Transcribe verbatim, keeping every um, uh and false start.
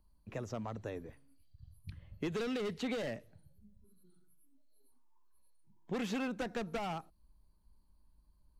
ಕೆಲಸ ಮಾಡ್ತಾ ಇದೆ. ಇದರಲ್ಲಿ ಹೆಚ್ಚಿಗೆ ಪುರುಷರಿರ್ತಕ್ಕಂಥ